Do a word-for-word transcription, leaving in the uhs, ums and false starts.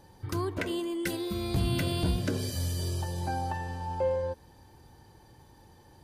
കൂട്ടിനിന്നില്ലേ